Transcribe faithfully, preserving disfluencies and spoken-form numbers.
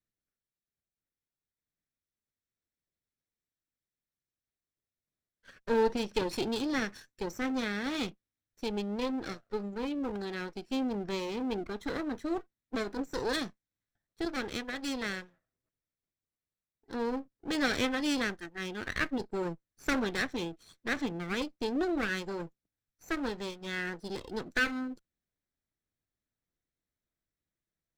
Ừ, thì, kiểu, chị nghĩ là, kiểu, xa nhà ấy, thì mình nên ở cùng với một người nào thì khi mình về ấy, mình có chỗ một chút đầu tâm sự ấy. Chứ còn em đã đi làm ừ, bây giờ em đã đi làm cả ngày nó đã áp lực rồi, xong rồi đã phải đã phải nói tiếng nước ngoài rồi, xong rồi về nhà thì lại ngậm tăm.